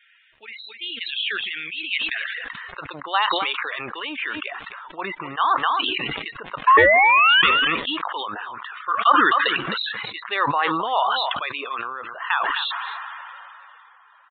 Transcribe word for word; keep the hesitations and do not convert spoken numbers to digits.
What is seen is a certain immediate benefit that the glassmaker and glazier get. What is not seen is that the president spends an equal amount for other things, is thereby lost by the owner of the house.